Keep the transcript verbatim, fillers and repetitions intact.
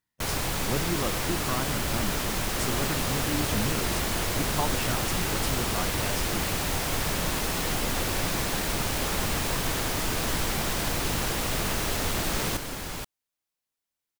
Whether you love true crime or comedy, celebrity interviews or news, we call the shots on What's New Podcast.